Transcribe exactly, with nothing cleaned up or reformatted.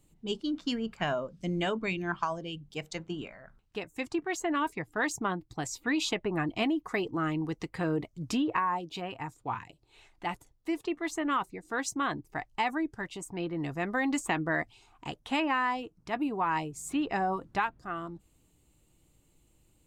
making KiwiCo the no-brainer holiday gift of the year. Get fifty percent off your first month plus free shipping on any crate line with the code D I J F Y. That's fifty percent off your first month for every purchase made in November and December at K I W I C O dot com.